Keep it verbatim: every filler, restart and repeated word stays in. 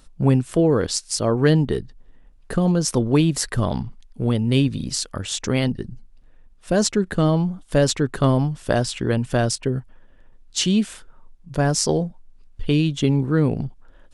when forests are rended. Come as the waves come when navies are stranded. Faster come, faster come, faster and faster. Chief, vassal, page, and groom,